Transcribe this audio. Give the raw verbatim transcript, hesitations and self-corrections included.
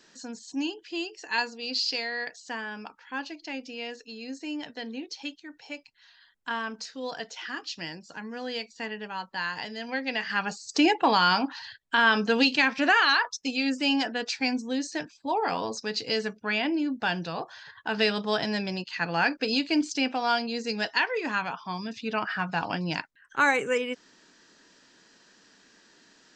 Some sneak peeks as we share some project ideas using the new Take Your Pick um, tool attachments. I'm really excited about that. And then we're going to have a stamp along um, the week after that using the Translucent Florals, which is a brand new bundle available in the mini catalog. But you can stamp along using whatever you have at home if you don't have that one yet. All right, ladies.